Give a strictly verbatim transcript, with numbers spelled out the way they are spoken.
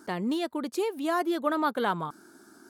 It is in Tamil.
தண்ணிய குடிச்சே வியாதிய குணமாக்கலாமா?